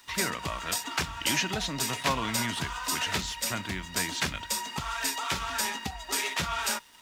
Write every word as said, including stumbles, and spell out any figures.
hear about it, you should listen to the following music, which has plenty of bass in it.